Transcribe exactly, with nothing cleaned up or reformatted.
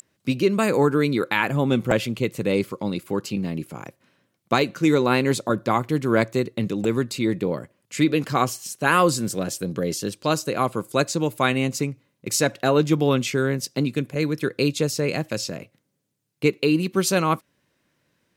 Begin by ordering your at-home impression kit today for only fourteen ninety-five. Byte Clear aligners are doctor-directed and delivered to your door. Treatment costs thousands less than braces, plus they offer flexible financing, accept eligible insurance, and you can pay with your H S A F S A. Get eighty percent off.